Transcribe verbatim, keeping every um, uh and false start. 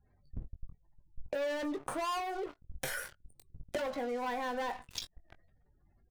And Chrome, don't tell me why I have that.